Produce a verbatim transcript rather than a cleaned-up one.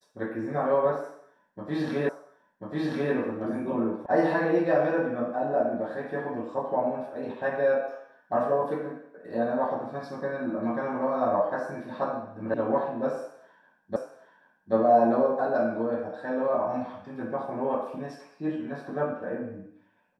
مركزين عليه هو بس، مفيش غير مفيش غيره في المكان دول. اي حاجه يجي يعملها بيبقى مقلق، بيبقى خايف ياخد الخطوه عموما في اي حاجه. عارف لو هو فكره، يعني انا لو حطيت نفسي مكان المكان اللي هو انا، لو حاسس ان في حد لو واحد بس بس ببقى اللي هو مقلق من جوايا. فتخيل اللي هو هم حاطين في دماغهم اللي هو في ناس كتير، الناس كلها بتراقبني،